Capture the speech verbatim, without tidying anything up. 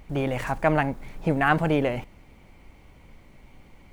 ดีเลยครับกำลังหิวน้ำพอดีเลย